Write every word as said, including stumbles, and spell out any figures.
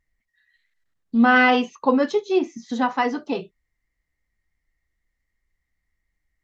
Mas, como eu te disse, isso já faz o quê?